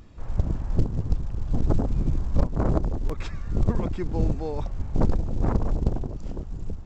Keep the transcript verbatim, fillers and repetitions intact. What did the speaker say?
Rocky, Rocky Balboa.